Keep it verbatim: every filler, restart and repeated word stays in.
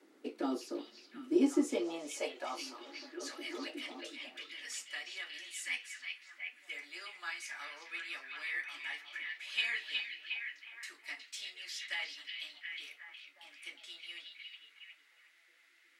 insect also. This is an insect also. So if we can do a study of insects, their little minds are already aware, and I prepare them to continue studying and, and continue